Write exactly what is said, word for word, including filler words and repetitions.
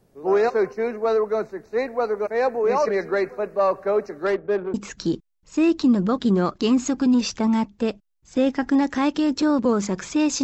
We also choose whether we're going to succeed, whether we're going to fail, but we also be a great football coach, a great business. つき、正規の簿記の原則に従って、正確な会計帳簿を作成し